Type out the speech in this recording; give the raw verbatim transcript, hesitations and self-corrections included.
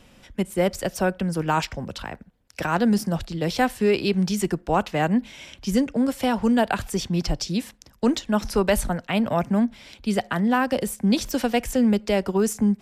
mit selbst erzeugtem Solarstrom betreiben. Gerade müssen noch die Löcher für eben diese gebohrt werden. Die sind ungefähr hundertachtzig Meter tief. Und noch zur besseren Einordnung, diese Anlage ist nicht zu verwechseln mit der größten